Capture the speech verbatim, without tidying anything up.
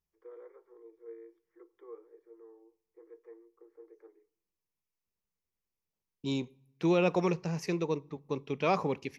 Toda la razón, eso es fluctúa, eso no siempre está en constante cambio. ¿Y tú ahora cómo lo estás haciendo con tu, con tu trabajo? Porque